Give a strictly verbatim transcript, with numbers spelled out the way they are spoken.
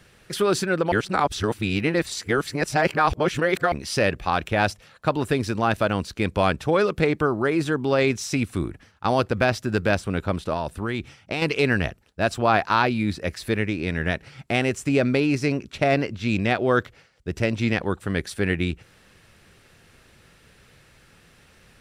Thanks for listening to the Myers Snobster feed, and if scarce gets like off Bushmaker said podcast, a couple of things in life I don't skimp on: toilet paper, razor blades, seafood. I want the best of the best when it comes to all three, and internet. That's why I use Xfinity Internet, and it's the amazing ten G network, the ten G network from Xfinity.